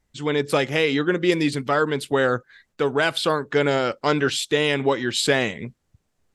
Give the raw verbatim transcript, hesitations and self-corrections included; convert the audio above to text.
when it's like, hey, you're going to be in these environments where the refs aren't going to understand what you're saying.